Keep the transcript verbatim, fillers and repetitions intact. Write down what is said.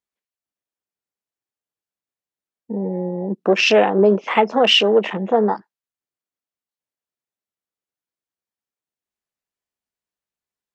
嗯，不是，没猜错食物成分呢。